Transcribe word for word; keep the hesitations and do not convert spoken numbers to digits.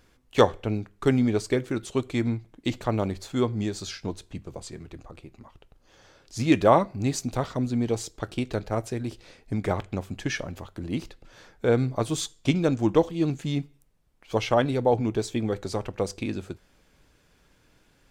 ja, dann können die mir das Geld wieder zurückgeben. Ich kann da nichts für. Mir ist es Schnurzpiepe, was ihr mit dem Paket macht. Siehe da, nächsten Tag haben sie mir das Paket dann tatsächlich im Garten auf den Tisch einfach gelegt. Ähm, also es ging dann wohl doch irgendwie, wahrscheinlich aber auch nur deswegen, weil ich gesagt habe, da ist Käse für.